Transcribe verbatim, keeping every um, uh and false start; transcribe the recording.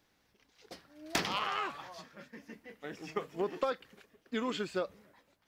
Вот так и рушился